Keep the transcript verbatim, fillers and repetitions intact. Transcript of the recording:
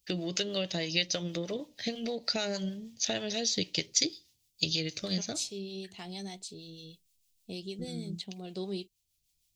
그 모든 걸 다 이길 정도로 행복한 삶을 살 수 있겠지? 이 길을 통해서? 그렇지, 당연하지. 애기는 음, 정말 너무